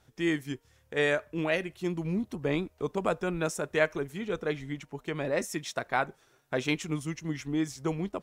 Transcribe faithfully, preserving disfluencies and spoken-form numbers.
teve é, um Eric indo muito bem. Eu tô batendo nessa tecla vídeo atrás de vídeo porque merece ser destacado. A gente nos últimos meses deu muita